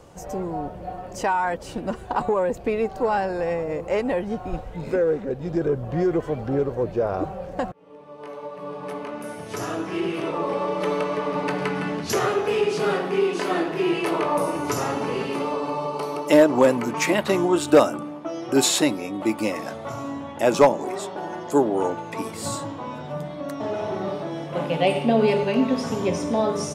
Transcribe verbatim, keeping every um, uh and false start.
To charge our spiritual uh, energy. Very good. You did a beautiful, beautiful job. And when the chanting was done, the singing began, as always, for world peace. Okay, right now we are going to sing a small